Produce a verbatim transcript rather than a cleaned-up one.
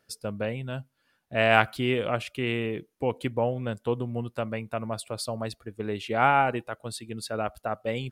também, né? É, aqui, acho que, pô, que bom, né? Todo mundo também está numa situação mais privilegiada e está conseguindo se adaptar bem,